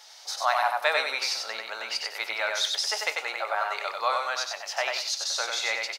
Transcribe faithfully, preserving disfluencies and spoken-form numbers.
I have very recently released a video specifically around the aromas and tastes associated